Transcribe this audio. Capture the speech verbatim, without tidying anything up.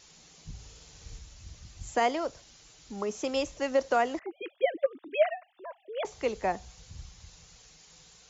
Салют, мы семейство виртуальных ассистентов Сбера, нас несколько.